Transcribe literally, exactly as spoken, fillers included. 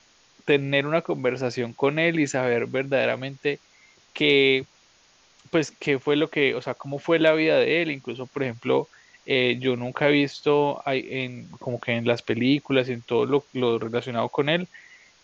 tener una conversación con él y saber verdaderamente qué, pues, qué fue lo que, o sea, cómo fue la vida de él. Incluso, por ejemplo, eh, yo nunca he visto en, como que en las películas y en todo lo, lo relacionado con él,